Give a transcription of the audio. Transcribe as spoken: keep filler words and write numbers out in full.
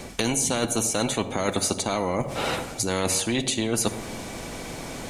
Inside the central part of the tower, there are three tiers of